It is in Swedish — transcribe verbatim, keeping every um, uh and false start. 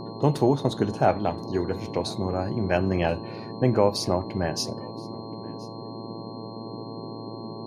De två som skulle tävla gjorde förstås några invändningar, men gav snart med sig.